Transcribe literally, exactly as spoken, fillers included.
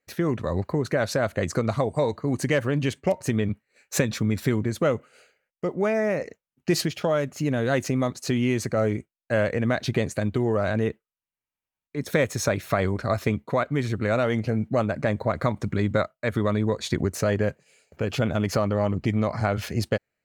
midfield role. Of course, Gareth Southgate's gone the whole hog altogether and just plopped him in central midfield as well. But where this was tried, you know, eighteen months, two years ago uh, in a match against Andorra, and it it's fair to say failed, I think, quite miserably. I know England won that game quite comfortably, but everyone who watched it would say that, that Trent Alexander-Arnold did not have his best